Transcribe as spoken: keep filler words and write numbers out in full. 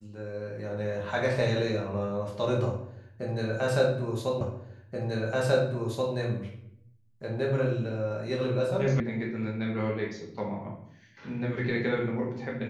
ال يعني حاجة خيالية أنا نفترضها، إن الأسد قصاد إن الأسد قصاد نمر، النمر ال يغلب الأسد؟ نسبة جدًا إن النمر هو اللي يكسب طبعًا آه، النمر كده، كده النمور بتحب